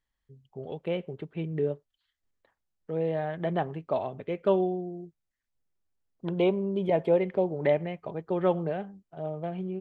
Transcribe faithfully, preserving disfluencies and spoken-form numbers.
cũng ok, cũng chụp hình được. Rồi à, Đà Nẵng thì có mấy cái cầu, ban đêm đi dạo chơi trên cầu cũng đẹp này, có cái cầu rồng nữa. Ờ, và hình như